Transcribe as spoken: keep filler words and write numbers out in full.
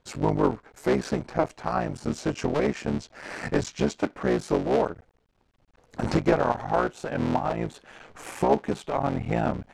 when we're facing tough times and situations, is just to praise the Lord and to get our hearts and minds focused on Him